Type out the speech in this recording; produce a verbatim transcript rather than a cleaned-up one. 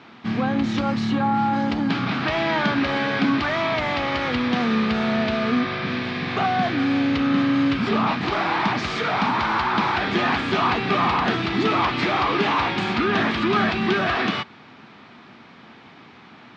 When structure bend and break, beneath the pressure, decipher the codex is within.